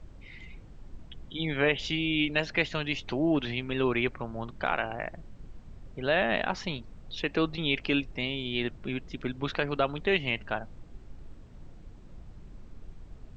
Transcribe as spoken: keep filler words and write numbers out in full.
E investe nessa questão de estudos e melhoria para o mundo, cara. É, ele é assim, você ter o dinheiro que ele tem e ele, e, tipo, ele busca ajudar muita gente, cara.